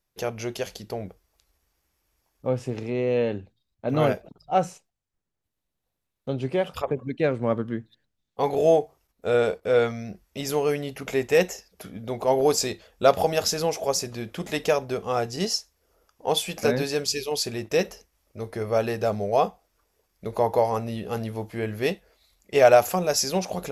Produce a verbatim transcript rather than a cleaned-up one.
Carte joker qui tombe. Oh, c'est réel. Ah non, Ouais. As. Non, Joker? Attrape. Peut-être Joker, je me rappelle plus. En gros, euh, euh, ils ont réuni toutes les têtes. Tout- Donc en gros, c'est la première saison, je crois, c'est de toutes les cartes de un à dix. Ensuite, la Ouais. deuxième saison, c'est les têtes. Donc euh, Valet, Dame, Roi. Donc encore un, ni- un niveau plus élevé. Et à la fin de la saison, je crois que